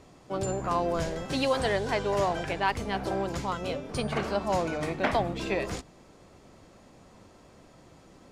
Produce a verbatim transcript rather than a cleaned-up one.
温跟高温，低温的人太多了，我们给大家看一下中温的画面。进去之后有一个洞穴。